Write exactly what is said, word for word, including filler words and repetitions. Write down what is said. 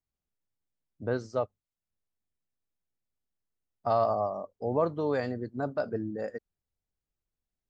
بالظبط. اه. آه. وبرضه يعني بيتنبأ